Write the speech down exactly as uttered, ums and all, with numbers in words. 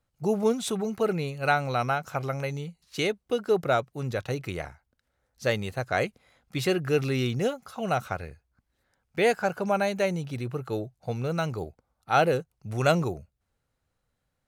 गुबुन सुबुंफोरनि रां लाना खारलांनायनि जेबो गोब्राब उनजाथाय गैया, जायनि थाखाय बिसोर गोरलैयैनो खावना खारो। बे खारखोमानाय दायनिगिरिफोरखौ हमनो नांगौ आरो बुनांगौ।